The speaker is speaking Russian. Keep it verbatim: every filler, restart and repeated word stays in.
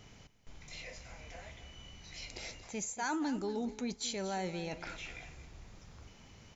Ты самый глупый человек.